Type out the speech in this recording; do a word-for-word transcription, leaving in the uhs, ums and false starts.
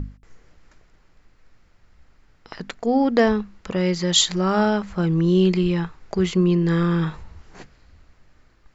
откуда произошла фамилия кузьмина